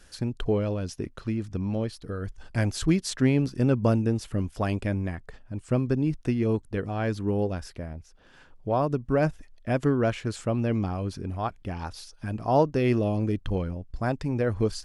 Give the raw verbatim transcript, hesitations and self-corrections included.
in toil as they cleave the moist earth, and sweet streams in abundance from flank and neck, and from beneath the yoke their eyes roll askance, while the breath ever rushes from their mouths in hot gasps, and all day long they toil, planting their hoofs